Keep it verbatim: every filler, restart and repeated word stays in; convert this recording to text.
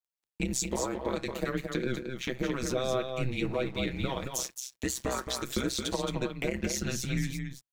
Inspired by the character of Scheherazade in the Arabian Nights, this marks the first time that Anderson has used